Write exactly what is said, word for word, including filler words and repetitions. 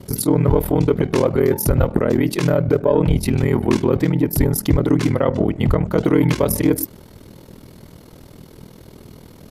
Пенсионного фонда предполагается направить на дополнительные выплаты медицинским и другим работникам, которые непосредственно